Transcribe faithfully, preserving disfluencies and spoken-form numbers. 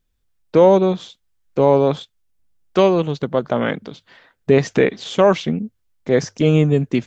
Todos, todos, todos los departamentos, desde sourcing, que es quien identifica